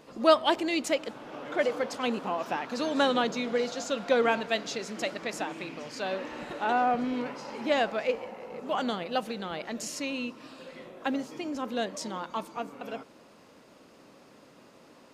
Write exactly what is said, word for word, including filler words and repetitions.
Well, I can only take credit for a tiny part of that, because all Mel and I do really is just sort of go around the benches and take the piss out of people. So, um, yeah, but it, what a night, lovely night. And to see, I mean, the things I've learnt tonight, I've, I've, I've had a